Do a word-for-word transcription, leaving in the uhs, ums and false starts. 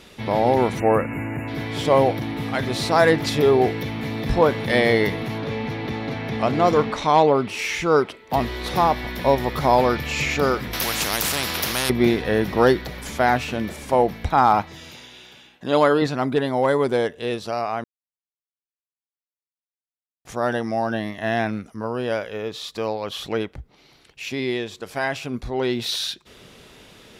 all over for it. So I decided to put a another collared shirt on top of a collared shirt, which I think may be a great fashion faux pas. And the only reason I'm getting away with it is uh, I'm Friday morning and Maria is still asleep. She is the fashion police.